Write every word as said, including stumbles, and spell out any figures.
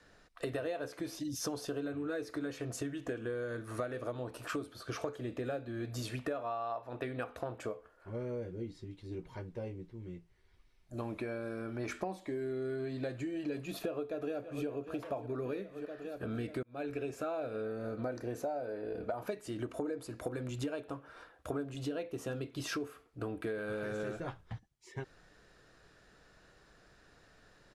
Et derrière, est-ce que s'ils sont Cyril Hanouna, est-ce que la chaîne C huit, elle, elle valait vraiment quelque chose? Parce que je crois qu'il était là de dix-huit heures à vingt et une heures trente, tu vois. Ouais, ouais, bah oui, c'est lui qui faisait le prime time et tout, mais... Donc, euh, mais je pense qu'il a dû, il a dû se faire recadrer à plusieurs reprises par Bolloré, mais que malgré ça, euh, malgré ça, euh, bah en fait, c'est le problème, c'est le problème du direct. Hein. Le problème du direct, et c'est un mec qui se chauffe. Donc, euh... c'est ça. C'est un...